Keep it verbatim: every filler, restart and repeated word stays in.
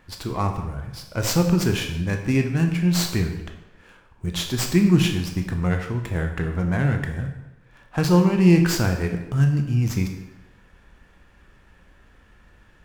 is to authorize a supposition that the adventurous spirit, which distinguishes the commercial character of America, has already excited uneasy